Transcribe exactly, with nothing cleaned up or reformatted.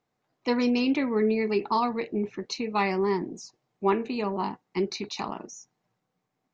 The remainder were nearly all written for two violins, one viola and two cellos.